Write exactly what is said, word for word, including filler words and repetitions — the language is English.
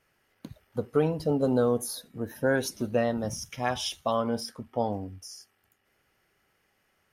The print on the notes refers to them as cash bonus coupons.